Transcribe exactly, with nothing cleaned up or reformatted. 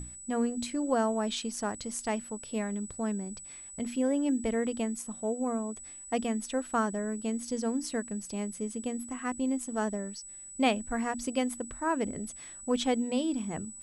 knowing too well why she sought to stifle care and employment, and feeling embittered against the whole world, against her father, against his own circumstances, against the happiness of others, nay, perhaps against the providence which had made him